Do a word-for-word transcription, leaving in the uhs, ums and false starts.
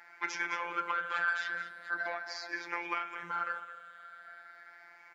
Would you know that my passion for butts is no laughing matter?